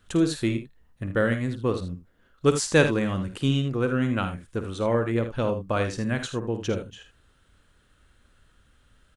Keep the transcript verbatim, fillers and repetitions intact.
to his feet, and baring his bosom, looked steadily on the keen, glittering knife that was already upheld by his inexorable judge.